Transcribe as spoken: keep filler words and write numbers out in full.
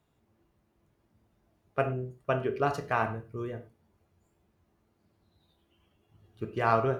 วันวันหยุดราชการน่ะรู้ยัง? หยุดยาวด้วย